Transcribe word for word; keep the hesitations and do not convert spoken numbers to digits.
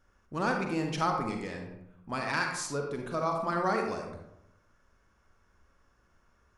When I began chopping again, my axe slipped and cut off my right leg.